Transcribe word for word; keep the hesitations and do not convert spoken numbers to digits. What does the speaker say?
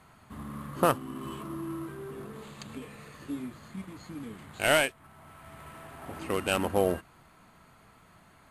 Huh. Alright. I'll throw it down the hole.